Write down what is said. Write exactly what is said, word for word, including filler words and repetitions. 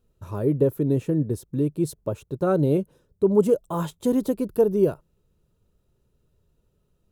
High definition display की स्पष्टता ने तो मुझे आश्चर्यचकित कर दिया।